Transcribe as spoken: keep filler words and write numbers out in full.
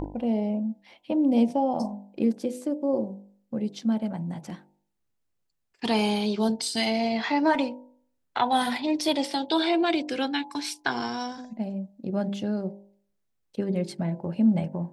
그래. 힘내서 일지 쓰고 우리 주말에 만나자. 그래, 이번 주에 할 말이, 아마 일주일에 있으면 또 할 말이 늘어날 것이다. 그래. 이번 주 기운 잃지 말고 힘내고.